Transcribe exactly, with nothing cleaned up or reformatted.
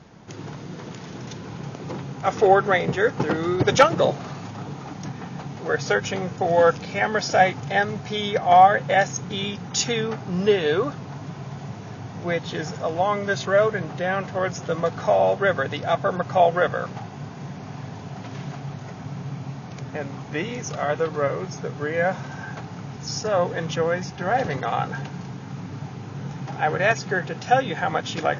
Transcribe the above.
a Ford Ranger through the jungle. We're searching for camera site M P R S E two New, which is along this road and down towards the McCall River, the upper McCall River. And these are the roads that Rhea so enjoys driving on. I would ask her to tell you how much she likes